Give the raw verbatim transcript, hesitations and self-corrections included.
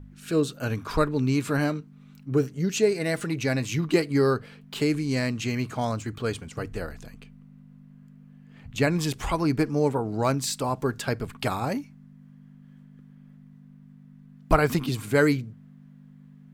feels an incredible need for him. With Uche and Anthony Jennings, you get your K V N, Jamie Collins replacements right there, I think. Jennings is probably a bit more of a run-stopper type of guy. But I think he's very